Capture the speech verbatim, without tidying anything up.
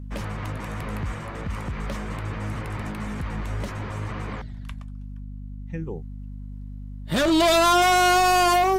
Hello. Hello!